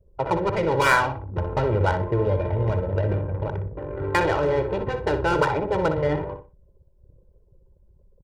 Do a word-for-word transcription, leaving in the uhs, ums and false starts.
Họ không có thay đồ vào. Có nhiều bạn chưa vào bản mình cũng đã được các bạn. Trao dồi kiến thức từ cơ bản cho mình nè.